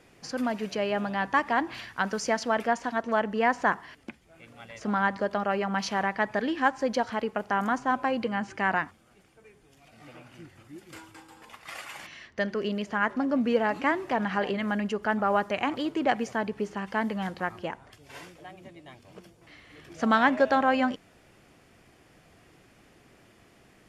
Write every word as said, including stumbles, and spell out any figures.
Dusun Maju Jaya mengatakan antusias warga sangat luar biasa. Semangat gotong royong masyarakat terlihat sejak hari pertama sampai dengan sekarang. Tentu ini sangat menggembirakan karena hal ini menunjukkan bahwa T N I tidak bisa dipisahkan dengan rakyat. Semangat gotong royong